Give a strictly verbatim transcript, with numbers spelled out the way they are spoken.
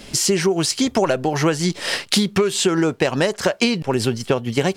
séjour au ski pour la bourgeoisie qui peut se le permettre et pour les auditeurs du direct,